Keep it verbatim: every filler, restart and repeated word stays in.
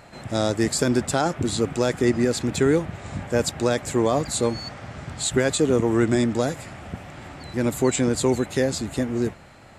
Uh, the extended top is a black A B S material. That's black throughout, so scratch it, it'll remain black. Again, unfortunately, it's overcast, so you can't really